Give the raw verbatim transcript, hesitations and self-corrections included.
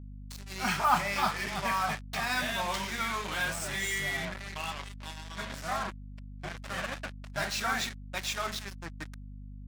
M O U S E. That shows you. That shows you the